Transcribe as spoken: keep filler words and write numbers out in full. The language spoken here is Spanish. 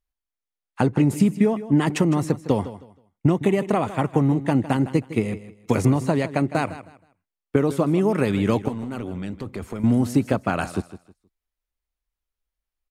Al principio, Nacho no aceptó. No quería trabajar con un cantante que, pues, no sabía cantar. Pero su amigo reviró con un argumento que fue música para su...